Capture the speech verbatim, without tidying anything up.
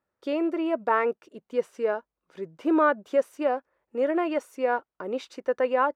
केन्द्रीयब्याङ्क् इत्यस्य वृद्धिमाध्यस्य निर्णयस्य अनिश्चिततया